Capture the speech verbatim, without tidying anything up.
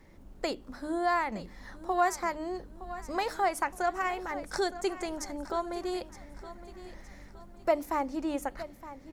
ติดเพื่อนเพราะว่าฉันไม่เคยซักเสื้อผ้าให้มันคือจริงๆฉันก็ไม่ได้เป็นแฟนที่ดีสัก